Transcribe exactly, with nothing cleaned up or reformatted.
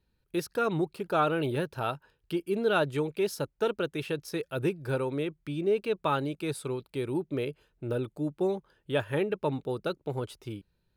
इसका मुख्य कारण यह था, कि इन राज्यों के सत्तर प्रतिशत से अधिक घरों में पीने के पानी के स्रोत के रूप में, नलकूपों, या हैंडपंपों तक पहुँच थी.